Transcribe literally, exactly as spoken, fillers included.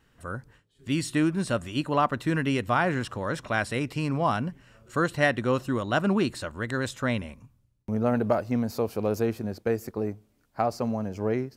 These students of the Equal Opportunity Advisors course, Class eighteen one, first had to go through eleven weeks of rigorous training. We learned about human socialization. It's basically how someone is raised.